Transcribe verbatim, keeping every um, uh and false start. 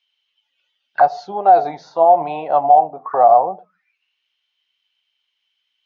As soon as he saw me among the crowd